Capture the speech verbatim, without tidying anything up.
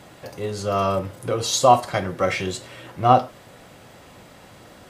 is uh, those soft kind of brushes, not